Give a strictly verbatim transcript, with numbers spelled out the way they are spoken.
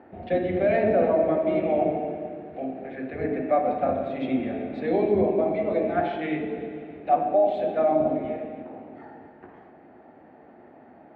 C'è differenza tra un bambino, recentemente il Papa è stato in Sicilia, secondo lui un bambino che nasce dal boss e dalla moglie